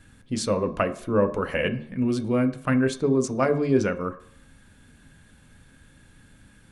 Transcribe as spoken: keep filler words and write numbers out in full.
He saw the pike throw up her head and was glad to find her still as lively as ever.